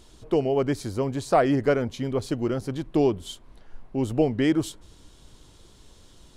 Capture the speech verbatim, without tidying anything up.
tomou a decisão de sair garantindo a segurança de todos. Os bombeiros